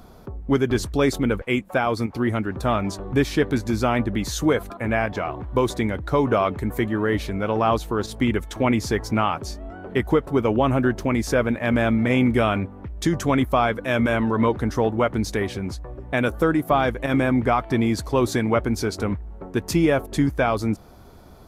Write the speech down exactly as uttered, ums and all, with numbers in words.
With a displacement of eight thousand three hundred tons, this ship is designed to be swift and agile, boasting a CoDog configuration that allows for a speed of twenty-six knots. Equipped with a one hundred twenty-seven millimeter main gun, two twenty-five millimeter remote-controlled weapon stations, and a thirty-five millimeter Goktanese close-in weapon system, the T F two thousand